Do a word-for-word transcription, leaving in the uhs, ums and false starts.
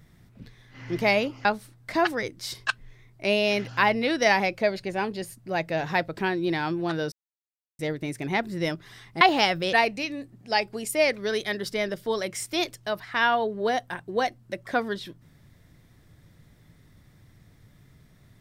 Okay, of coverage, and I knew that I had coverage because I'm just like a hypochondriac. You know, I'm one of those. Everything's gonna happen to them. And I have it. I didn't, like we said, really understand the full extent of how what what the coverage